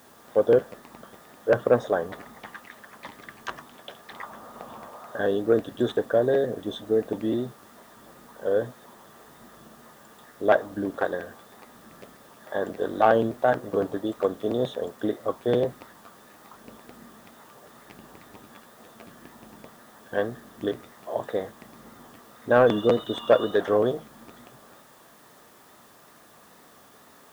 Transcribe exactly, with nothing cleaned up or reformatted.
for the reference line. And you're going to choose the color, which is going to be a light blue color, and the line type is going to be continuous, and click OK and click OK. Now you're going to start with the drawing.